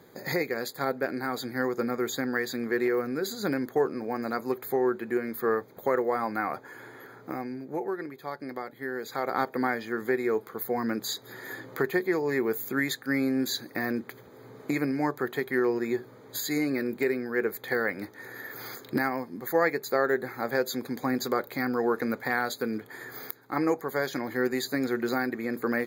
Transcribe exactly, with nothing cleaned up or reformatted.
Hey guys, Todd Bettenhausen here with another sim racing video, and this is an important one that I've looked forward to doing for quite a while now. Um, what we're going to be talking about here is how to optimize your video performance, particularly with three screens, and even more particularly seeing and getting rid of tearing. Now, before I get started, I've had some complaints about camera work in the past, and I'm no professional here. These things are designed to be informational.